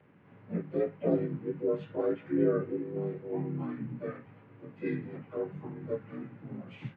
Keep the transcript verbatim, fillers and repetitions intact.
At that time, it was quite clear in my own mind that the king had come from that bush.